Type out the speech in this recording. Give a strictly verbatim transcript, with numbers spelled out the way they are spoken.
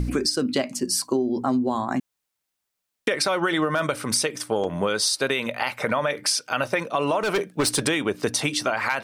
favourite subject at school and why? Subjects I really remember from sixth form was studying economics, and I think a lot of it was to do with the teacher that I had